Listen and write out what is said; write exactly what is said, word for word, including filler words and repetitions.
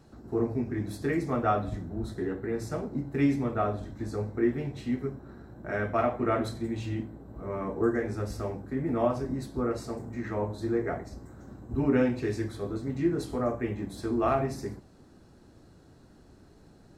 Foram cumpridos três mandados de busca e apreensão e três mandados de prisão preventiva eh, para apurar os crimes de uh, organização criminosa e exploração de jogos ilegais. Durante a execução das medidas, foram apreendidos celulares,